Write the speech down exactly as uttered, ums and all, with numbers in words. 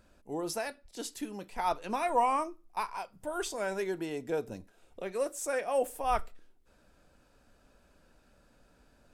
Or is that just too macabre? Am I wrong? I, I, personally, I think it would be a good thing. Like, let's say, oh, fuck,